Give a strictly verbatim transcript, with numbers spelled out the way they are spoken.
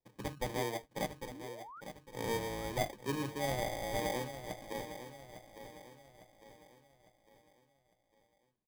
لا الدنيا فيها